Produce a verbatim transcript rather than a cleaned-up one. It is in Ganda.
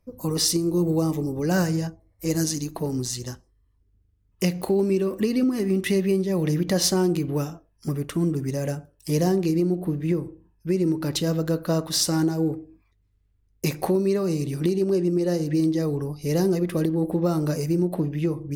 olusinga obuwanvu mu Bulaaya era ziriko omuzira. Ekkuumiro lirimu ebintu eby'enjawulo ebitasangibwa mu bitundu birala era ng'ebimu ku byo biri mu katyabaga ka kusaanawo. Ekkuumiro eryo lirimu ebimera eby'enjawulo era nga bitwalibwa okuba nga ebimu ku byo